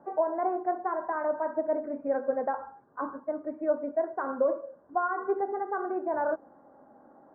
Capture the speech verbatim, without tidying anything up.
ഒന്നര ഏക്കർ സ്ഥലത്താണ് പച്ചക്കറി കൃഷി ഇറക്കുന്നത്. അസിസ്റ്റന്റ് കൃഷി ഓഫീസർ സന്തോഷ്, വാർഡ് വികസന സമിതി ജനറൽ